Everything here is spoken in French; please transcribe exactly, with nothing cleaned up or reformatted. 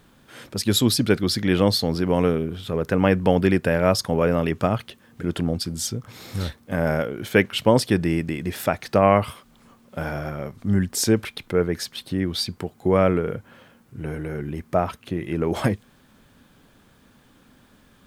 Parce que ça aussi, peut-être aussi que les gens se sont dit, bon là, ça va tellement être bondé les terrasses qu'on va aller dans les parcs. Mais là, tout le monde s'est dit ça. Ouais. Euh, fait que je pense qu'il y a des, des, des facteurs euh, multiples qui peuvent expliquer aussi pourquoi le, le, le, les parcs et, et le white